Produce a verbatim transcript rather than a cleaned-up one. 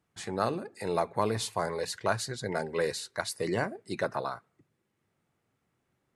Nacional en la qual es fan les classes en anglès, castellà i català.